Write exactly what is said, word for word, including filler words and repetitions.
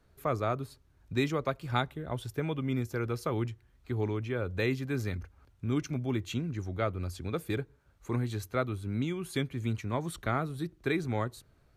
defasados desde o ataque hacker ao sistema do Ministério da Saúde, que rolou dia dez de dezembro. No último boletim, divulgado na segunda-feira, foram registrados mil cento e vinte novos casos e três mortes